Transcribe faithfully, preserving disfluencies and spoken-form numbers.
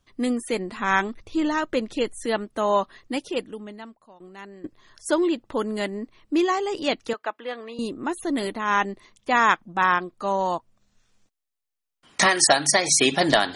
หนึ่งเส้นทางที่ลาวเป็นเขตเสื่อมต่อในเขตลุ่มแม่น้ำของนั้นทรงฤทธิ์ผลเงินมีรายละเอียดเกี่ยวกับเรื่องนี้มาเสนอทานจากบางกอกท่านสารไส้ศรีพันดอน